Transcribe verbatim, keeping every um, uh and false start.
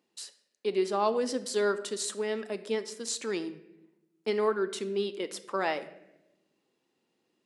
It is always observed to swim against the stream in order to meet its prey.